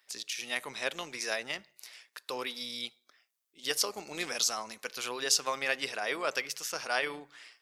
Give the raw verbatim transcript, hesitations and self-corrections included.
čiže nejakom hernom dizajne, ktorý je celkom univerzálny, pretože ľudia sa veľmi radi hrajú a takisto sa hrajú